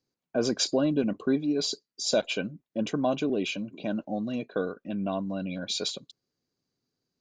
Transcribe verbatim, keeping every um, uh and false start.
As explained in a previous section, intermodulation can only occur in nonlinear systems.